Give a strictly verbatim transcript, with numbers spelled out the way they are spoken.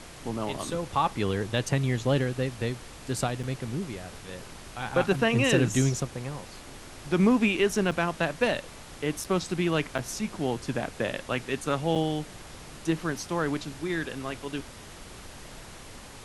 Well, no, it's um, so popular that ten years later they they decide to make a movie out of it. I, but the thing instead is, instead of doing something else, the movie isn't about that bit. It's supposed to be like a sequel to that bit. Like it's a whole different story, which is weird. And like they'll do